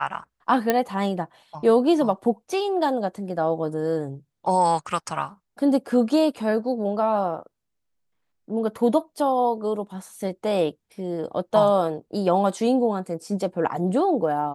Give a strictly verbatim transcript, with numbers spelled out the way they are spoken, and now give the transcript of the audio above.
알아. 아, 그래? 다행이다. 어, 여기서 어, 막 복제인간 같은 게 나오거든. 어, 그렇더라. 근데 그게 결국 뭔가, 뭔가 도덕적으로 봤을 때 그 어, 어떤 이 영화 주인공한테는 진짜 별로 안 좋은 거야.